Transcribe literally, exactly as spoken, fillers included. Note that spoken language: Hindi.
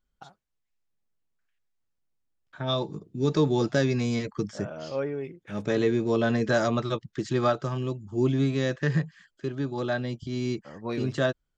हाँ, वो तो बोलता भी नहीं है खुद से। हाँ, वही वही। हाँ, पहले भी बोला नहीं था, मतलब पिछली बार तो हम लोग भूल भी गए थे फिर भी बोला नहीं कि वही तीन वही। चार